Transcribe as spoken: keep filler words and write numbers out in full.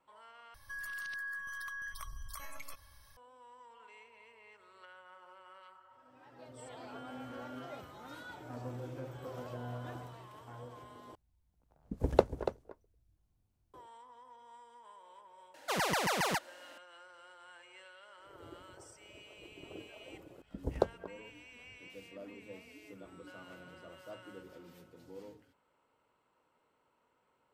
Lalu saya sedang bersama dengan salah satu dari alumni Temboro